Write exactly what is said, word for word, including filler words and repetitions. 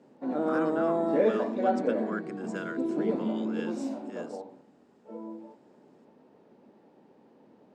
I don't know. Well, what's been working is that our three ball is is